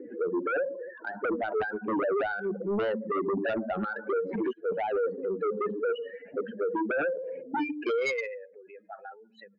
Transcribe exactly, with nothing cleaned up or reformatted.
Estem parlant que hi haurà més de vuitanta marques exposades en tots aquests expositives i que podríem parlar d'un cent